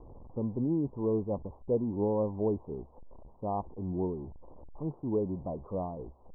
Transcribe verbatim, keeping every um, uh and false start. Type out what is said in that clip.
From beneath rose up a steady roar of voices, soft and woolly, punctuated by cries.